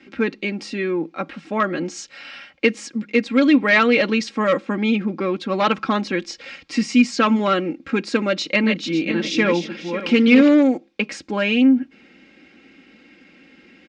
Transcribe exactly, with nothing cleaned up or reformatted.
put into a performance. It's it's really rarely, at least for, for me who go to a lot of concerts, to see someone put so much energy in a show. Can you explain